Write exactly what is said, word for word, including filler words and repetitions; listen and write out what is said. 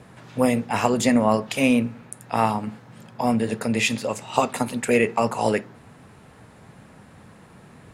when a halogen alkane um, under the conditions of hot concentrated alcoholic